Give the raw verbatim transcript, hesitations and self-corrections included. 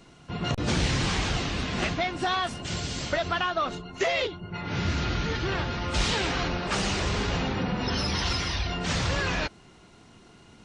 ¡Defensas! ¡Preparados! ¡Sí!